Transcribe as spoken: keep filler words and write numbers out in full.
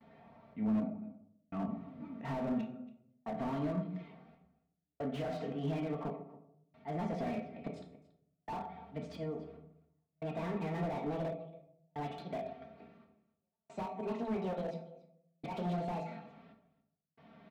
You want to, you know, have them at volume, adjust the hand record as necessary. If it's up, if it's too, bring it down, and remember that negative, I like to keep it set. The next thing you want to do is, back in the other side.